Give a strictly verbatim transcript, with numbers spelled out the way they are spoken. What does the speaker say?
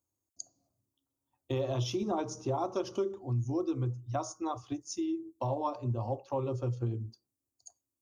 Er erschien als Theaterstück und wurde mit Jasna Fritzi Bauer in der Hauptrolle verfilmt.